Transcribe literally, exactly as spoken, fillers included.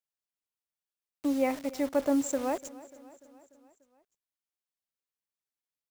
Я хочу потанцевать.